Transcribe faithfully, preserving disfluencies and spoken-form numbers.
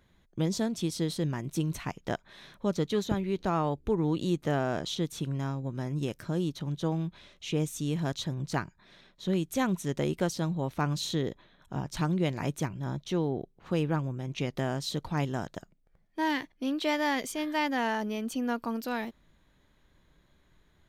人生其实是蛮精彩的，或者就算遇到不如意的事情呢，我们也可以从中学习和成长。所以这样子的一个生活方式呃，长远来讲呢，就会让我们觉得是快乐的。那您觉得现在的年轻的工作人